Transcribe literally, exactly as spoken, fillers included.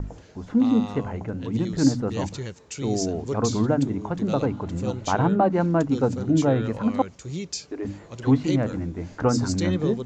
뭐 숨김체 발견 뭐 이런 표현을 써서 또 여러 논란들이 커진 바가 있거든요. 말 한마디 한마디가 누군가에게 상처를 조심해야 되는데 그런 장면들